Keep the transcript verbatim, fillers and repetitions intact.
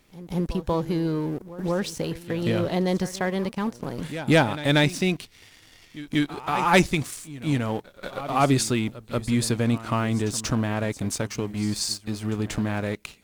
and people who were safe for you, yeah. and then to start into counseling. Yeah, yeah. and I think, you, I think, you know, obviously abuse of any kind is traumatic, and sexual abuse is really traumatic.